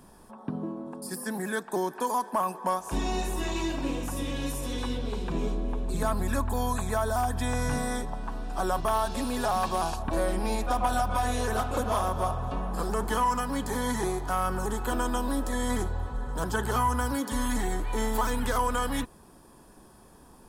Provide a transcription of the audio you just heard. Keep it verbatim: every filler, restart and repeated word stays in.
Sisi mi leko to rock pampa. Sisi mi, sisi mi. Iya mi leko, iya laje. Alaba give me lava. Hey ni tabalaba ye la pe baba. Ando ke ona mi te, American ona mi te. Nanja ke ona mi te, fine ke ona mi.